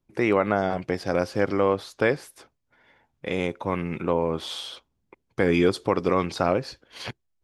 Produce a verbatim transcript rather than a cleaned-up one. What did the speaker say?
te iban a empezar a hacer los test eh, con los pedidos por dron, ¿sabes?